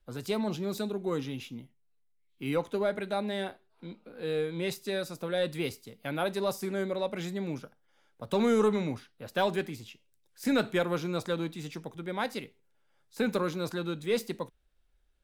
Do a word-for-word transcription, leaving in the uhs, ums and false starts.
А затем он женился на другой женщине. Ее ктувая приданное вместе составляет двести. И она родила сына и умерла при жизни мужа. Потом умер муж и оставил две тысячи. Сын от первой жены наследует тысячу по ктубе матери. Сын второй жены наследует двести по